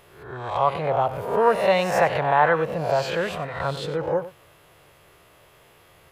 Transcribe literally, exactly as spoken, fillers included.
We're talking about the four things that can matter with investors when it comes to their portfolio.